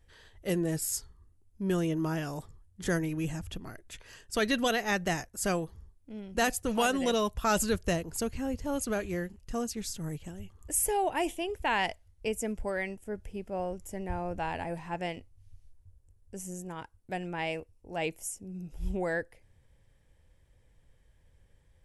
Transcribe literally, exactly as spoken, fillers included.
in this million mile journey we have to march. So I did want to add that. So mm, that's the positive. one little positive thing. So Kelly, tell us about your, tell us your story, Kelly. So I think that it's important for people to know that I haven't, this has not been my life's work.